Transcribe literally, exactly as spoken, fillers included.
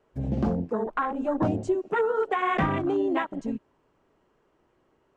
Go out of your way to prove that I mean nothing to you.